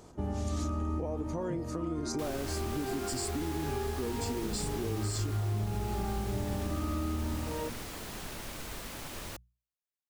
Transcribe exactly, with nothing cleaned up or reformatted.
While departing from his last visit to Sweden, Grotius was shipped